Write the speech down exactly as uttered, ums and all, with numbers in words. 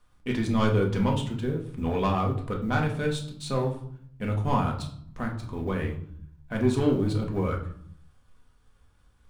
It is neither demonstrative nor loud, but manifests itself in a quiet, practical way, and is always at work.